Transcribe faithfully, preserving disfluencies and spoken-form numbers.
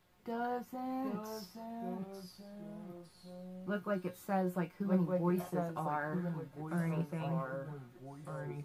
doesn't, doesn't look like it says like who any voices are or anything.